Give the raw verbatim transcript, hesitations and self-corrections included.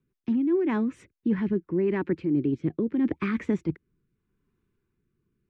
And you know what else? You have a great opportunity to open up access to